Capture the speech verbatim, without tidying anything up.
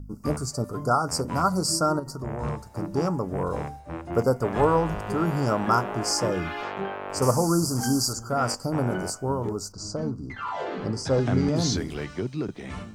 Interestingly, God sent not his Son into the world to condemn the world, but that the world through him might be saved. So the whole reason Jesus Christ came into this world was to save you, and to save me and you. Amazingly good looking.